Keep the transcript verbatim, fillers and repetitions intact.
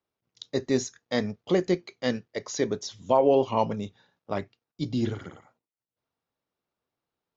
It is enclitic and exhibits vowel harmony like idir.